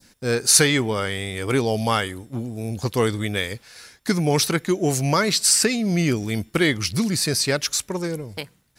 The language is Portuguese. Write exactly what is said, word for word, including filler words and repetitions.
uh, saiu em abril ou maio um relatório do I N E que demonstra que houve mais de cem mil empregos de licenciados que se perderam. Sim.